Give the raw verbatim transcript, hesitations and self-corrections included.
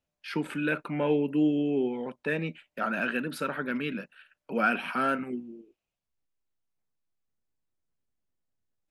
شوف لك موضوع تاني، يعني اغاني بصراحه جميله والحان.